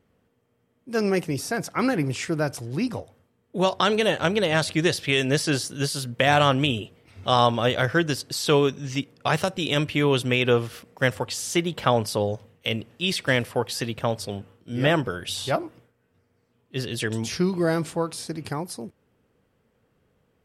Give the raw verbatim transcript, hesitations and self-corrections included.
It doesn't make any sense. I'm not even sure that's legal. Well, I'm gonna I'm gonna ask you this, and this is this is bad on me. Um, I, I heard this. So the I thought the M P O was made of Grand Forks City Council and East Grand Forks City Council yep. members. Yep. Is is there two Grand Forks City Council?